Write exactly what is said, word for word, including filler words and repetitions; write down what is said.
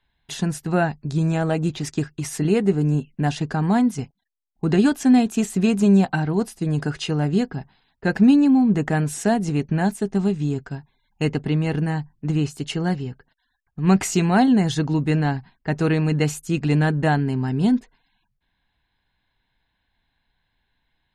Большинство генеалогических исследований нашей команде удается найти сведения о родственниках человека как минимум до конца девятнадцатого века, это примерно двести человек. Максимальная же глубина, которой мы достигли на данный момент —